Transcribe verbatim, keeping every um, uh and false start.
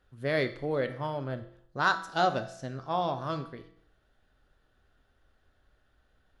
Very poor at home, and lots of us, and all hungry.